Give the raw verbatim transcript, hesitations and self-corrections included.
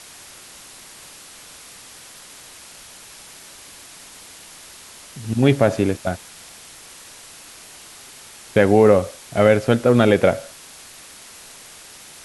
Muy fácil está. Seguro. A ver, suelta una letra.